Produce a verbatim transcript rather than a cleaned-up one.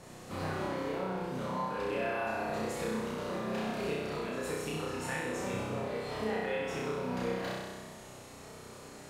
No, pero ya en este mundo, que comencé hace cinco o seis años, ¿sí? Me siento como que